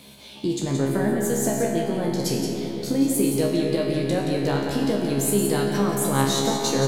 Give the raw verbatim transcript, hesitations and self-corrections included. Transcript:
Each member firm is a separate legal entity. Please see w w w dot p w c dot com slash structure